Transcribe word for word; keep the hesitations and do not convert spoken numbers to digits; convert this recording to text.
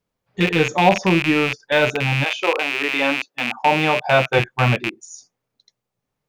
It is also used as an initial ingredient in homeopathic remedies.